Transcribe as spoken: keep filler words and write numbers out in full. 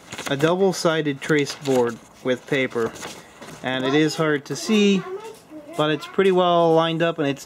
a double-sided trace board with paper, and it is hard to see, but it's pretty well lined up and it's